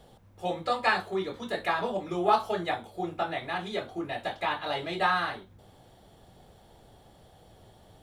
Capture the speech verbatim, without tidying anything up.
ผมต้องการคุยกับผู้จัดการเพราะผมรู้ว่าคนอย่างคุณตำแหน่งหน้าที่อย่างคุณเนี่ยจัดการอะไรไม่ได้